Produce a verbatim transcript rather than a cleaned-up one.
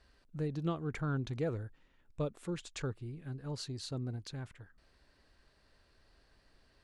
They did not return together, but first Turkey and Elsie some minutes after.